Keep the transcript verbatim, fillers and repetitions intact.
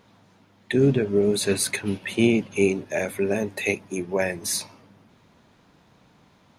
Do the Roses compete in athletic events?